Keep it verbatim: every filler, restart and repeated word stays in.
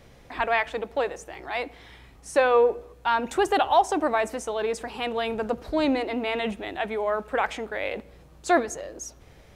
How do I actually deploy this thing, right? So um, Twisted also provides facilities for handling the deployment and management of your production grade services.